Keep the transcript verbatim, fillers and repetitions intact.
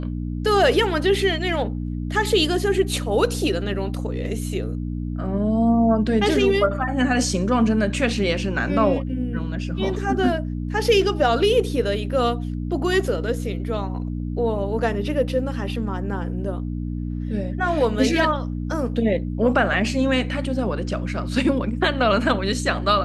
对，要么就是那种它是一个像是球体的那种椭圆形。哦，对，但是因为我发现它的形状真的确实也是难到我形容的时候，因为它的它是一个比较立体的一个不规则的形状，我我感觉这个真的还是蛮难的。对，那我们要嗯，对，我本来是因为它就在我的脚上，所以我看到了它，我就想到了。